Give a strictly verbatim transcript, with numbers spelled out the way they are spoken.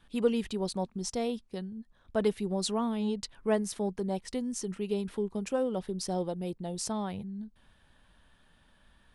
He believed he was not mistaken, but if he was right, Ransford the next instant regained full control of himself and made no sign.